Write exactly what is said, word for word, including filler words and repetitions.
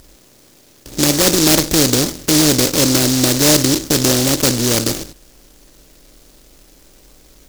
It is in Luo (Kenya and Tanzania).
Magadi mar tedo iyudo e nam Magadi e boma ma Kajiado.